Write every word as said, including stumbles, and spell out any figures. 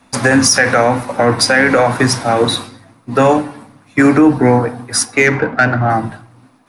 He was then set off outside of his house, though Huidobro escaped unharmed.